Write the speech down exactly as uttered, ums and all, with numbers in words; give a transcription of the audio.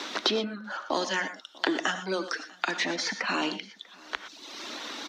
Dim oedd ar yn amlwg ar draws y cae.